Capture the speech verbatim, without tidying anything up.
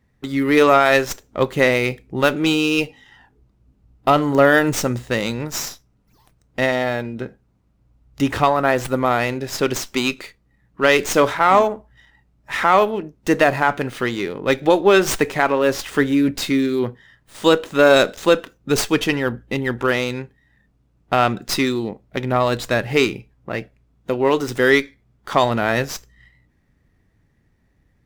you realized, okay, let me unlearn some things and decolonize the mind, so to speak, right? So how how did that happen for you? Like, what was the catalyst for you to flip the flip the switch in your in your brain um, to acknowledge that, hey, like, the world is very colonized.